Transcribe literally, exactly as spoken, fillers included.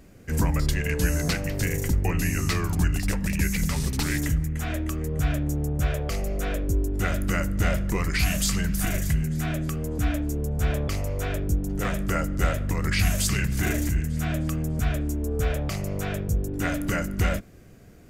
From a titty really made me think. Oily alert really got me edging on the brick. That, that, that butter sheep slim thick. That, that, that butter sheep slim thick. That, that, that.